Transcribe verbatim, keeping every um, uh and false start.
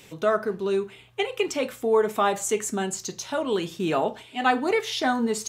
darker blue, and it can take four to five, six months to totally heal. And I would have shown this